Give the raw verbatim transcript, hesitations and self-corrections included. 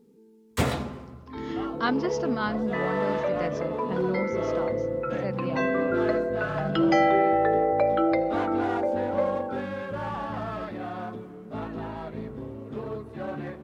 I'm just a man who wanders the desert and knows the stars, said the uncle.